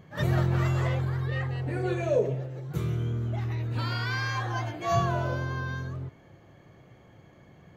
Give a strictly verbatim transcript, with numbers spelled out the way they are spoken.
Here we go.